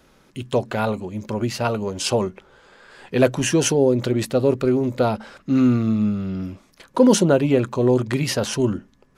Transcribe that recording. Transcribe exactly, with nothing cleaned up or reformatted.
y toca algo, improvisa algo en sol. El acucioso entrevistador pregunta, mmm, ¿cómo sonaría el color gris azul?